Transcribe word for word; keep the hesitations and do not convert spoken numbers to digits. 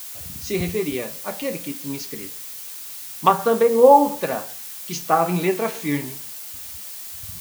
se referia àquele que tinha escrito. Mas também outra que estava em letra firme.